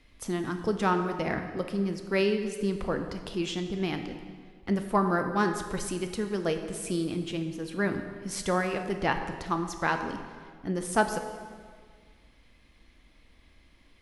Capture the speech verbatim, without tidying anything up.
Tin and Uncle John were there, looking as grave as the important occasion demanded, and the former at once proceeded to relate the scene in James's room, his story of the death of Thomas Bradley, and the subsequent